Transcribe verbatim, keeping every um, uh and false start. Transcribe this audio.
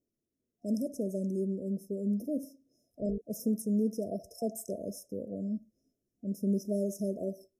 man hat ja sein Leben irgendwo im Griff. Und es funktioniert ja auch trotz der Essstörungen. Und für mich war es halt auch